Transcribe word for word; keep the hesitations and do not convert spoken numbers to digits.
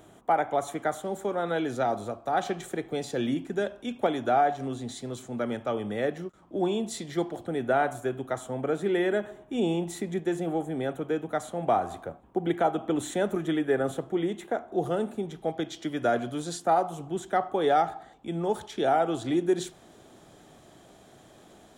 Para a classificação foram analisados a taxa de frequência líquida e qualidade nos ensinos fundamental e médio, o índice de oportunidades da educação brasileira e índice de desenvolvimento da educação básica. Publicado pelo Centro de Liderança Política, o ranking de competitividade dos estados busca apoiar e nortear os líderes